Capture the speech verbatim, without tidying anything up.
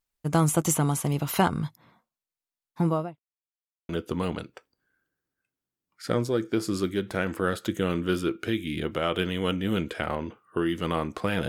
Vi har dansat tillsammans sedan vi var fem. Hon var verkligen... At the moment. Sounds like this is a good time for us to go and visit Piggy about anyone new in town or even on planet.